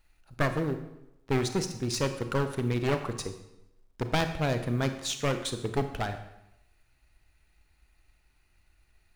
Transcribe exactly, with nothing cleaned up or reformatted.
Above all, there is this to be said for golf in mediocrity: the bad player can make the strokes of the good player.